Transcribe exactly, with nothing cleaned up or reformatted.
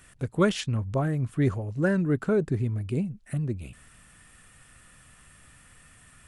The question of buying freehold land recurred to him again and again.